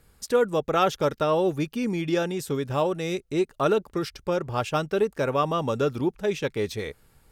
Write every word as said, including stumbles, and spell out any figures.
Registered વપરાશકર્તાઓ વિકિમીડિયાની સુવિધાઓને એક અલગ પૃષ્ઠ પર ભાષાંતરિત કરવામાં મદદરૂપ થઈ શકે છે.